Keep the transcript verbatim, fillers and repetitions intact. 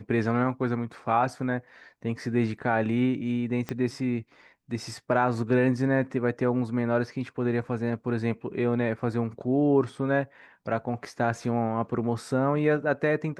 empresa não é uma coisa muito fácil, né? Tem que se dedicar ali e dentro desse, desses prazos grandes, né? te- Vai ter alguns menores que a gente poderia fazer, né? Por exemplo, eu, né, fazer um curso, né? Para conquistar assim uma, uma promoção e a- até tentar